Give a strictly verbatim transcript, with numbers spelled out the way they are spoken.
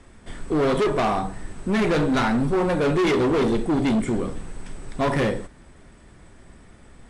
我就把那个栏或那个列的位置固定住了。OK，